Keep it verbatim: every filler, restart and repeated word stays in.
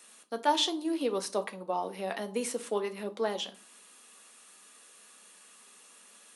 Natasha knew he was talking about her, and this afforded her pleasure.